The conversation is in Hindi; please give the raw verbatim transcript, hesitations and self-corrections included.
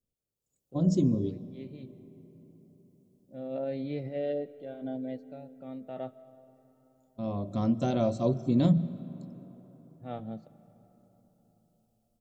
कौन सी मूवी? यही अ, ये है, क्या नाम है इसका, कांतारा। कांतारा साउथ की ना? हाँ हाँ।